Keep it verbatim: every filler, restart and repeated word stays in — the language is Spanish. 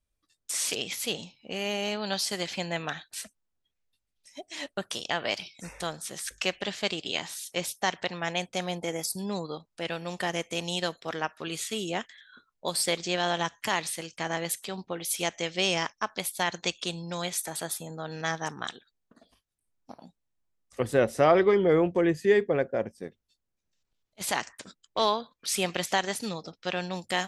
Sí, sí, eh, uno se defiende más. Ok, a ver, entonces, ¿qué preferirías? ¿Estar permanentemente desnudo, pero nunca detenido por la policía, o ser llevado a la cárcel cada vez que un policía te vea, a pesar de que no estás haciendo nada malo? Mm, O sea, salgo y me ve un policía y para la cárcel. Exacto. O siempre estar desnudo, pero nunca